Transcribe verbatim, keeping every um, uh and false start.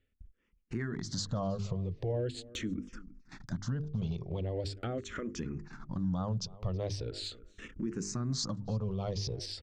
Here is the scar from the boar's tooth that ripped me when I was out hunting on Mount Parnassus with the sons of Autolycus.